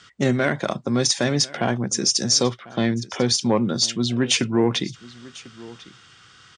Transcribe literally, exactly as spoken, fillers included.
In America, the most famous pragmatist and self-proclaimed postmodernist was Richard Rorty.